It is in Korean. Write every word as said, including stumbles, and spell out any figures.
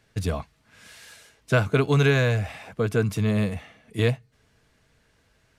그죠? 자, 그럼 오늘의 벌전 진해 예?